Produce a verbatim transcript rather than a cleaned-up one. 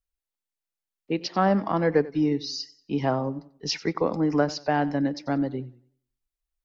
A time-honored abuse, he held, is frequently less bad than its remedy.